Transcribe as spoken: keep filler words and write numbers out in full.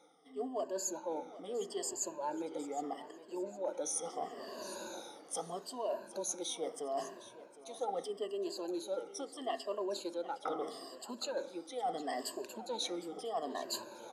有我的时候，没有一件事是完美的、圆满的。有我的时候，怎么做都是个选择。就算我今天跟你说，你说这这两条路我选择哪条路？从这儿有这样的难处，从这修有这样的难处。